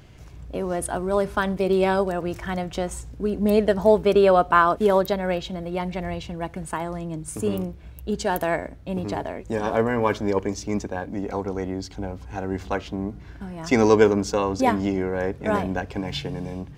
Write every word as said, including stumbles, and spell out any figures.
It was a really fun video where we kind of just, we made the whole video about the old generation and the young generation reconciling and seeing mm-hmm. each other in mm-hmm. each other. Yeah, I remember watching the opening scenes of that. The elder ladies kind of had a reflection, oh, yeah. seeing a little bit of themselves yeah. in you, right? And right. then that connection, and then